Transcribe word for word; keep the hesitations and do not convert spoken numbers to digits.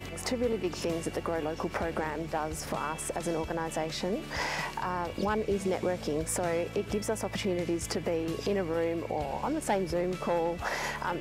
There's two really big things that the Grow Local program does for us as an organisation. Uh, one is networking, so it gives us opportunities to be in a room or on the same Zoom call, um,